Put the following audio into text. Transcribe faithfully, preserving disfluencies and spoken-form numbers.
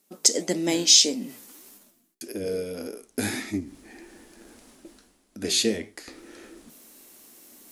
the mention. Uh, the Sheikh.